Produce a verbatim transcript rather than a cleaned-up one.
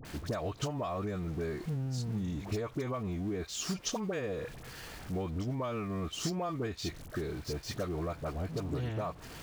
그냥 어촌 마을이었는데 음. 이 개혁 개방 이후에 수천 배, 뭐 누구 말로는 수만 배씩 그 집값이 올랐다고 할 정도니까 네.